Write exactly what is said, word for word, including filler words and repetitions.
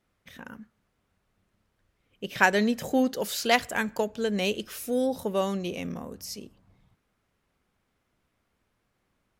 gaan. Ik ga er niet goed of slecht aan koppelen. Nee, ik voel gewoon die emotie.